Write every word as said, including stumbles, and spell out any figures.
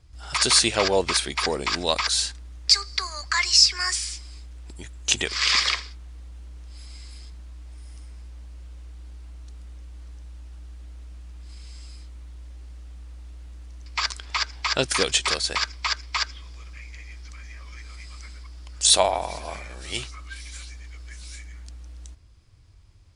I'll have to see how well this recording looks. Okie-dokie. Let's go, Chitose. Sorry.